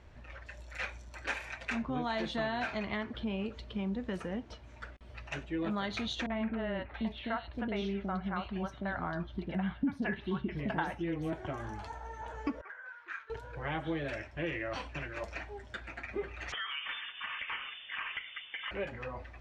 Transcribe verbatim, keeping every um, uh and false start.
Uncle Elijah and Aunt Kate came to visit. And Elijah's trying to instruct the babies on how to lift their arms to get out of their sleep. Yeah, lift your left arm. We're halfway there. There you go. Good girl. Good girl.